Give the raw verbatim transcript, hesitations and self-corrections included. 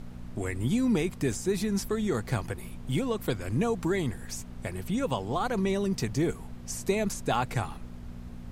When you make decisions for your company, you look for the no-brainers. And if you have a lot of mailing to do, Stamps dot com